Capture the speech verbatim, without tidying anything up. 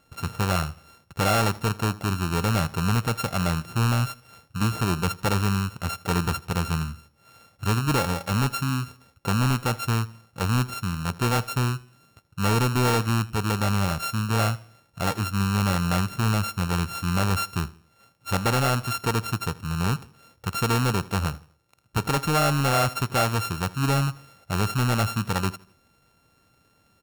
Kosová, která je lektorkou kurzu Vědomá komunikace a mindfulness, výchovy bez poražených a školy bez poražených. Řeč bude o emocích, komunikaci, o vnitřní motivaci, neurobiologii podle Daniela Siegela, ale i zmíněné mindfulness neboli všímavosti. Zabere nám to skoro třicet minut, tak se dejme do toho. Pokračování na vás čeká zase za týden a začneme naší tradici.